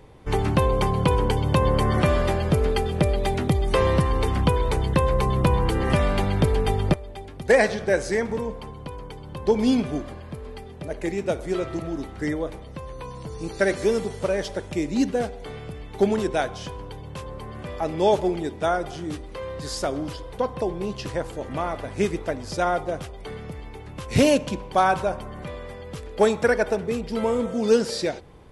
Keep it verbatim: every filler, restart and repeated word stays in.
dez de dezembro, domingo, na querida Vila do Muruteua, entregando para esta querida comunidade a nova unidade de saúde totalmente reformada, revitalizada, reequipada, com a entrega também de uma ambulância